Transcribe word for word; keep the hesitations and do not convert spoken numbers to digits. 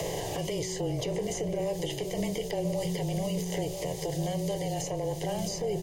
Adesso il giovane sembrava perfettamente calmo e camminò in fretta, tornando nella sala da pranzo e